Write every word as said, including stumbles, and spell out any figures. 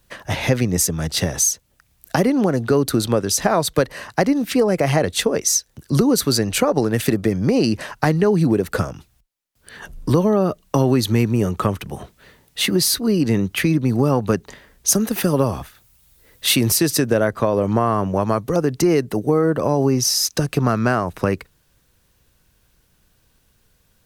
a heaviness in my chest. I didn't want to go to his mother's house, but I didn't feel like I had a choice. Louis was in trouble, and if it had been me, I know he would have come. Laura always made me uncomfortable. She was sweet and treated me well, but something felt off. She insisted that I call her mom. While my brother did, the word always stuck in my mouth like